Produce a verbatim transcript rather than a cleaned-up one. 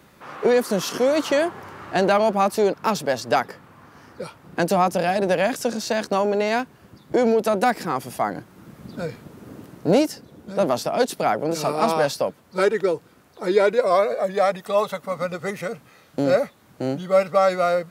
U heeft een scheurtje en daarop had u een asbestdak. Ja. En toen had de rijdende rechter gezegd, nou meneer, u moet dat dak gaan vervangen. Nee. Niet? Nee. Dat was de uitspraak, want er staat ja, asbest op. Weet ik wel. Als jij die, als jij die klootzak van Van der Visser, mm. hè, mm. die weet waar wij